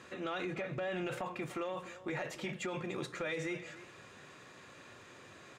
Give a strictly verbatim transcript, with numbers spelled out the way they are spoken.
At night, you get burning the fucking floor. We had to keep jumping. It was crazy.